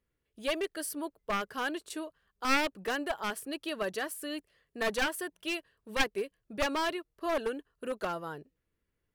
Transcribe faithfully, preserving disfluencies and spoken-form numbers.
ییٚمہِ قٕسمُک پاخانہٕ چھُ آب گنٛدٕ آسنہٕ کہِ وجہہ سۭتۍ نجاست کہِ وتہِ بٮ۪مارِ پھٔہلُن رُکاوان۔